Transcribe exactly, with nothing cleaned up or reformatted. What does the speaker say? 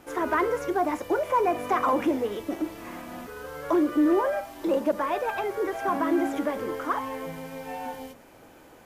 des Verbandes über das unverletzte Auge legen. Und nun lege beide Enden des Verbandes über den Kopf